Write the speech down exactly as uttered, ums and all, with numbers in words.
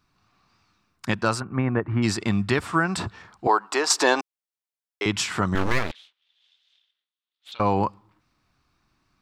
It doesn't mean that he's indifferent or distant from your life. So